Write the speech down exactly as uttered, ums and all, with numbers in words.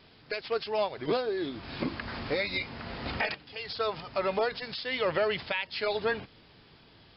That's what's wrong with it. And in case of an emergency or very fat children,